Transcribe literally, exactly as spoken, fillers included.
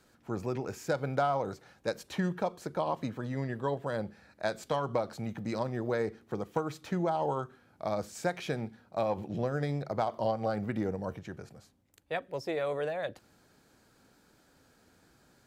for as little as seven dollars. That's two cups of coffee for you and your girlfriend at Starbucks, and you could be on your way for the first two-hour uh, section of learning about online video to market your business. Yep, we'll see you over there at